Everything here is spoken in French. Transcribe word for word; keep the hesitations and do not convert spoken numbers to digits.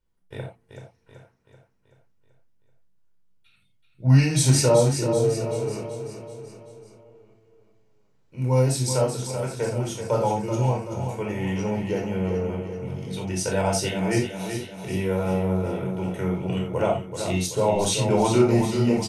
Oui, c'est ça. C'est, euh, Ouais, c'est ça, parce qu'en fait, réellement, ils sont pas dans le besoin. Enfin, tu vois, les gens, ils gagnent, euh, ils ont des salaires assez élevés. Et euh, donc, euh, bon, voilà, c'est histoire aussi de redonner vie,